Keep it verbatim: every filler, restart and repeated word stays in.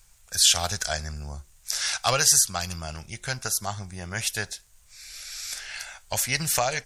Es schadet einem nur. Aber das ist meine Meinung. Ihr könnt das machen, wie ihr möchtet. Auf jeden Fall